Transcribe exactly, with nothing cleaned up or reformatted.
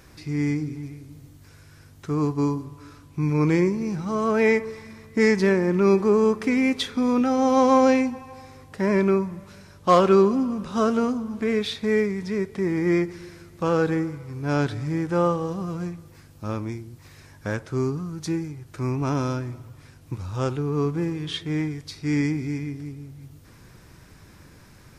তবু মনে হয় এ যেন গো কিছু নয়, কেন আরো ভালোবেসে যেতে পারে না হৃদয়। আমি এত যে তোমায় ভালোবেসেছি।